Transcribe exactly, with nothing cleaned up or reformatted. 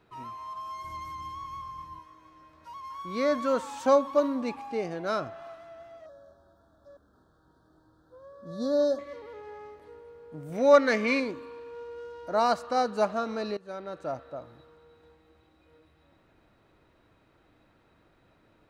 ये जो सौपन दिखते हैं ना, ये वो नहीं रास्ता जहां मैं ले जाना चाहता हूं।